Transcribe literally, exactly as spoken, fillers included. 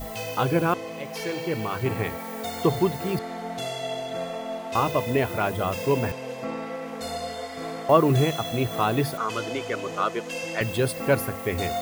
اگر آپ ایکسل کے ماہر ہیں تو خود کی آپ اپنے اخراجات کو محدود اور انہیں اپنی خالص آمدنی کے مطابق ایڈجسٹ کر سکتے ہیں۔